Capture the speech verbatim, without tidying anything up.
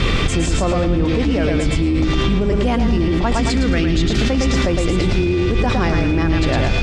Since following your video interview, you will again be invited to arrange a face-to-face interview with the hiring manager.